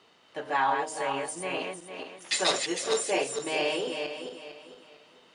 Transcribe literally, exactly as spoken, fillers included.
The vowel say is name. So this will say may,